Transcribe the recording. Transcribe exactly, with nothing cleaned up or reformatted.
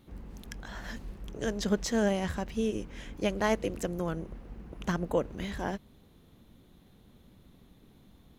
เงินชดเชยอะค่ะพี่ยังได้เต็มจำนวนตามกฎไหมคะ